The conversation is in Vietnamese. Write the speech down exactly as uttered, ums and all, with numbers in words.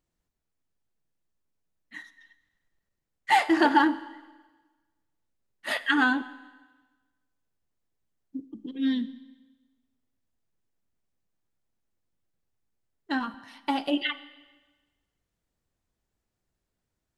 À, ừ. Ờ. Ê, ê,